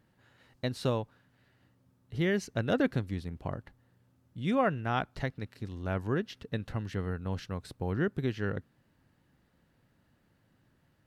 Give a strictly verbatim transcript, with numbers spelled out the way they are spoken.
And so here's another confusing part. You are not technically leveraged in terms of your notional exposure because you're